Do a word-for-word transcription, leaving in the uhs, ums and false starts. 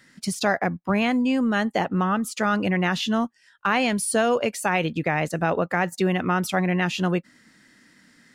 to start a brand new month at Mom Strong International. I am so excited, you guys, about what God's doing at Mom Strong International. We